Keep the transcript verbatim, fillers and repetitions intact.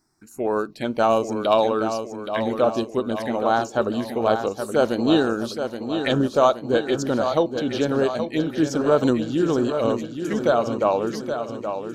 for ten thousand dollars, and we thought the equipment's going to last, have a useful life of seven years, and we thought that it's going to help to generate an increase in revenue yearly of two thousand dollars.